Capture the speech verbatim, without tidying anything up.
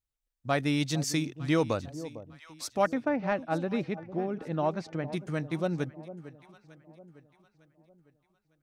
by the agency Leoben. Spotify had already hit gold in August twenty twenty-one with